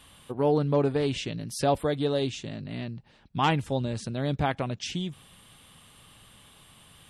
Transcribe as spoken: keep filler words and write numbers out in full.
their role in motivation and self-regulation and mindfulness and their impact on achievement.